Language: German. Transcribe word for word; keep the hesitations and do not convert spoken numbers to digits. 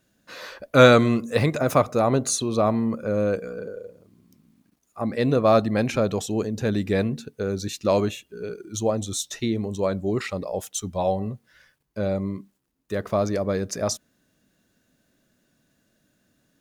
Ähm, hängt einfach damit zusammen, äh, am Ende war die Menschheit doch so intelligent, äh, sich, glaube ich, äh, so ein System und so einen Wohlstand aufzubauen, ähm, der quasi aber jetzt erst